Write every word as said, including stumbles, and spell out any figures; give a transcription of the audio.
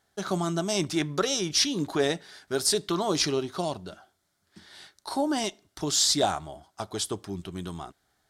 comandamenti. Ebrei cinque, versetto nove ce lo ricorda. Come possiamo, a questo punto mi domando,